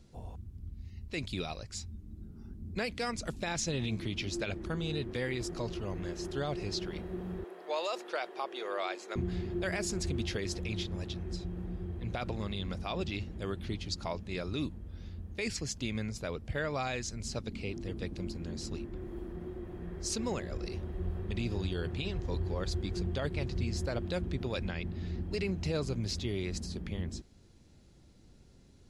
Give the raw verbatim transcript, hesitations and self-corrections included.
Thank you, Alex. Night gaunts are fascinating creatures that have permeated various cultural myths throughout history. While Lovecraft popularized them, their essence can be traced to ancient legends. In Babylonian mythology, there were creatures called the Alu, faceless demons that would paralyze and suffocate their victims in their sleep. Similarly, medieval European folklore speaks of dark entities that abduct people at night, leading to tales of mysterious disappearances.